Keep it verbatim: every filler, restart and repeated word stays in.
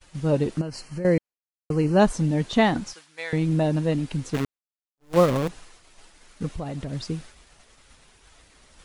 but it must very greatly lessen their chance of marrying men of any consideration in the world," replied Darcy.